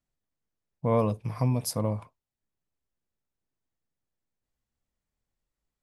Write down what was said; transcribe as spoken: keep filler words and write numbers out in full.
غلط، محمد صلاح.